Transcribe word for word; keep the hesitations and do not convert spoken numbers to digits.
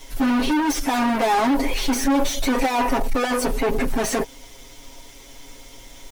When he was found out, he switched to that of philosophy, Professor